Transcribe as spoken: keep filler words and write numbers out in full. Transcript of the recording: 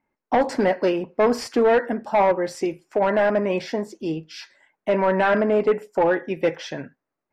Ultimately, both Stewart and Paul received four nominations each and were nominated for eviction.